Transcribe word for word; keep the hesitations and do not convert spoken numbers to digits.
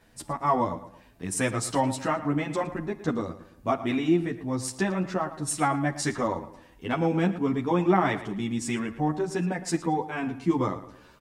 per hour. They say the storm's track remains unpredictable, but believe it was still on track to slam Mexico. In a moment, we'll be going live to B B C reporters in Mexico and Cuba.